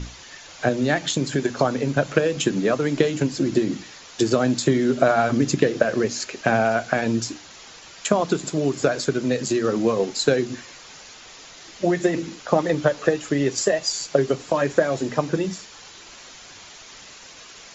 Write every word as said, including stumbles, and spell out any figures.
And the actions through the Climate Impact Pledge and the other engagements that we do designed to uh, mitigate that risk uh, and chart us towards that sort of net zero world. So with the Climate Impact Pledge, we assess over five thousand companies